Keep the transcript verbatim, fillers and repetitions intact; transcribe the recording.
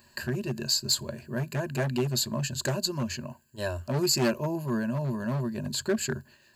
created this this way, right? God God gave us emotions. God's emotional. Yeah. And we see that over and over and over again in Scripture.